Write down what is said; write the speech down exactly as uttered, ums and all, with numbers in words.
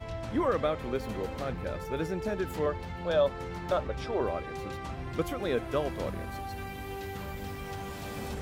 You are about to listen to a podcast that is intended for, well, not mature audiences, but certainly adult audiences.